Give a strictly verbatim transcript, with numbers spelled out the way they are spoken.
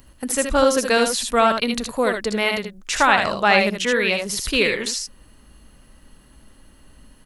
And suppose a ghost brought into court demanded trial by a jury of his peers.